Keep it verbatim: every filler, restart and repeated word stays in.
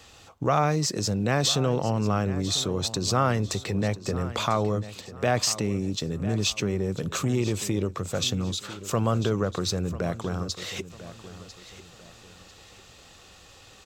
Rise is a national online resource designed to connect and empower backstage and administrative and creative theater professionals from underrepresented backgrounds.